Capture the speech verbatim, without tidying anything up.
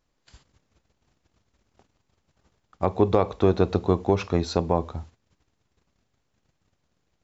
а куда кто это такой кошка и собака